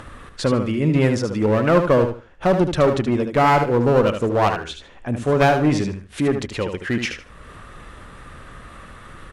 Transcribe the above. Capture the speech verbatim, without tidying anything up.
Some of the Indians of the Orinoco held the toad to be the god or lord of the waters, and for that reason feared to kill the creature.